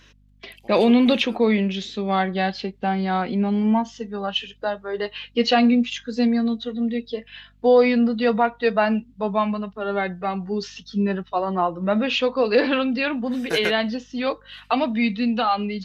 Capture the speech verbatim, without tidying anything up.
Ya O çok onun da çok başarılı. oyuncusu var gerçekten ya. İnanılmaz seviyorlar çocuklar böyle. Geçen gün küçük kuzenim yanına oturdum, diyor ki bu oyunda diyor bak diyor ben babam bana para verdi, ben bu skinleri falan aldım. Ben böyle şok oluyorum diyorum bunun bir eğlencesi yok ama büyüdüğünde anlayacak.